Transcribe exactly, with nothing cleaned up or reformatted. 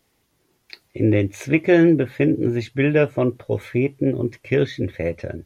In den Zwickeln befinden sich Bilder von Propheten und Kirchenvätern.